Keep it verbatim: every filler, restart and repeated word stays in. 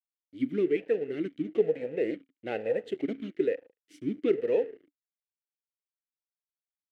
இவ்ளோ வெயிட்ட உன்னால தூக்க முடியும்னு நான் நினைச்சு கூட பார்க்கல. Super bro.